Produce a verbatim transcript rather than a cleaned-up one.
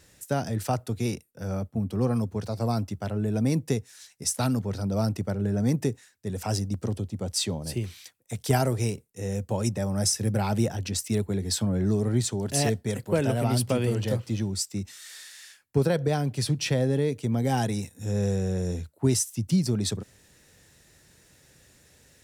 è il fatto che eh, appunto loro hanno portato avanti parallelamente e stanno portando avanti parallelamente delle fasi di prototipazione. Sì. È chiaro che eh, poi devono essere bravi a gestire quelle che sono le loro risorse eh, per portare avanti i progetti giusti. Potrebbe anche succedere che magari eh, questi titoli sopra